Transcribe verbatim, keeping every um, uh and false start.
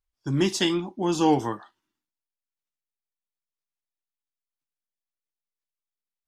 The meeting was over.